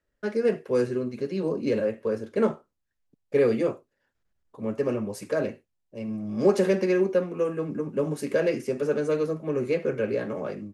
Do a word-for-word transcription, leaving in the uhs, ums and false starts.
nada que ver, puede ser un indicativo y a la vez puede ser que no, creo yo. Como el tema de los musicales. Hay mucha gente que le gustan los, los- los- los musicales y siempre se ha pensado que son como los gays, pero en realidad no, hay